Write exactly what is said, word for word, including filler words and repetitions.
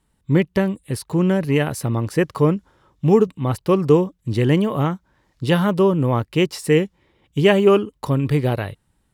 ᱢᱤᱫᱴᱟᱝ ᱥᱠᱩᱱᱟᱨ ᱨᱮᱭᱟᱜ ᱥᱟᱢᱟᱝ ᱥᱮᱫ ᱠᱷᱚᱱ ᱢᱩᱲᱩᱫ ᱢᱟᱥᱛᱚᱞ ᱫᱚ ᱡᱮᱞᱮᱧᱚᱜᱼᱟ, ᱡᱟᱦᱟᱸ ᱫᱚ ᱱᱚᱣᱟ ᱠᱮᱪ ᱥᱮ ᱤᱭᱟᱭᱳᱞ ᱠᱷᱚᱱ ᱵᱷᱮᱜᱟᱨᱟᱭ ᱾